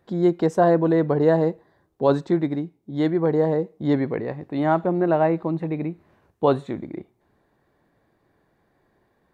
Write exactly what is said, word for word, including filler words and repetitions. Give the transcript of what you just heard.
कि ये कैसा है, बोले बढ़िया है, पॉजिटिव डिग्री, ये भी बढ़िया है, ये भी बढ़िया है। तो यहाँ पे हमने लगाई कौन सी डिग्री, पॉजिटिव डिग्री।